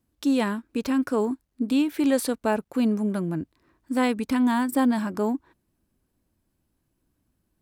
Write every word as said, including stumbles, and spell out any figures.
किया बिथांखौ 'दि फिल'स'फार क्वीन' बुंदोंमोन, जाय बिथाङा जानो हागौ